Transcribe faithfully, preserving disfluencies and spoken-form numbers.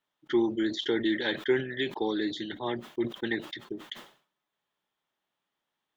Trowbridge studied at Trinity College in Hartford, Connecticut.